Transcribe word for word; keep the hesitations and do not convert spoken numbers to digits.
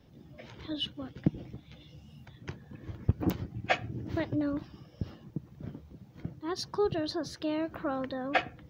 has what? But no. That's cool, there's a scarecrow though.